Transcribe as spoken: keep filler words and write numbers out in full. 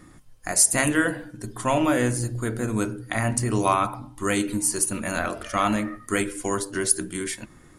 As standard, the Croma is equipped with anti-lock braking system and electronic brake force distribution.